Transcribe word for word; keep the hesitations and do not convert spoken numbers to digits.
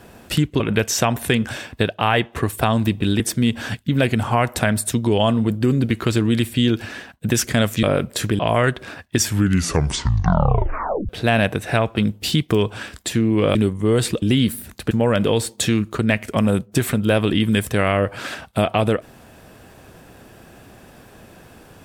people. That's something that I profoundly believe. It's me, even like in hard times, to go on with doing it, because I really feel this kind of uh, to be art is really something. Planet that's helping people to uh, universally live to be more, and also to connect on a different level, even if there are uh, other